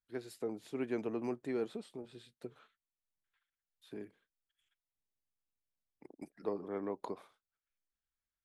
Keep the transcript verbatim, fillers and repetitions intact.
Que se están destruyendo los multiversos. No sé si te- Sí, lo re loco.